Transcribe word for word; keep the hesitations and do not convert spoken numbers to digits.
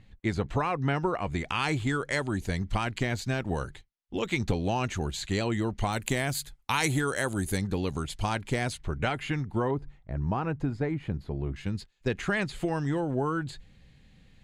is a proud member of the I Hear Everything Podcast Network. Looking to launch or scale your podcast? I Hear Everything delivers podcast production, growth, and monetization solutions that transform your words